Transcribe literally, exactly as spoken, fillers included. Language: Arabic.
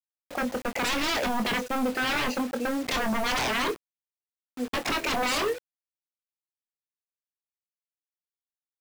كنت فاكراها المدرسين بتوعي عشان كلهم كانوا بمعنى أعلام. فاكرة كمان